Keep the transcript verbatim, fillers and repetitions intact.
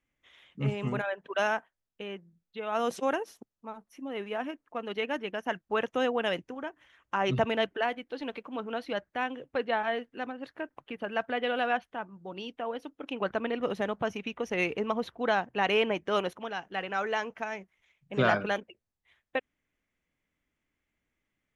En Ujú. Buenaventura eh, lleva dos horas máximo de viaje. Cuando llegas, llegas al puerto de Buenaventura. Ahí también hay playa y todo, sino que como es una ciudad tan, pues ya es la más cerca, quizás la playa no la veas tan bonita o eso, porque igual también el Océano Pacífico se ve, es más oscura, la arena y todo, no es como la, la arena blanca en, en el Claro. Atlántico.